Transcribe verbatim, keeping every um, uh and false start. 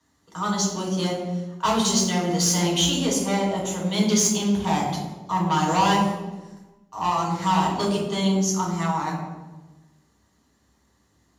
Honest with you, I was just never the same. She has had a tremendous impact on my life, on how I look at things, on how I